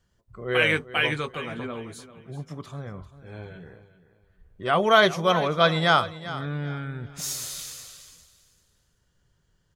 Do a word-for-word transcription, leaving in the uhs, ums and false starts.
빨개 빨개졌다 난리 나오고 있습니다. 우긋부긋하네요. 예. 야구라의 주간 월간이냐? 음.